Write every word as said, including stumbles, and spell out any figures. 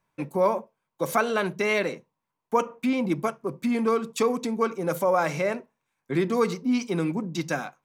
ko ko fallantere potpindi baɗɗo pindol cowtingol ina fawa hen ridoji ɗi ina guddita